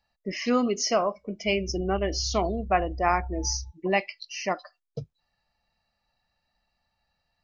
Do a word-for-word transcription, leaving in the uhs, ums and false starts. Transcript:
The film itself contains another song by The Darkness, "Black Shuck".